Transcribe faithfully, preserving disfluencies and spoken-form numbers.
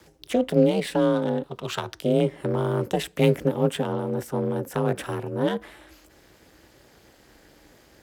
Ciut mniejsza od uszatki, ma też piękne oczy, ale one są całe czarne.